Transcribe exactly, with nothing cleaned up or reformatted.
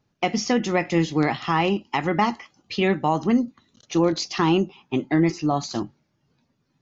Episode directors were Hy Averback, Peter Baldwin, George Tyne, and Ernest Loso.